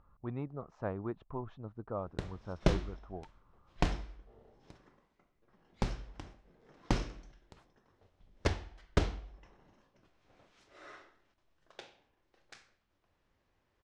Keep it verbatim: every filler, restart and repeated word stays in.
We need not say which portion of the garden was her favourite walk.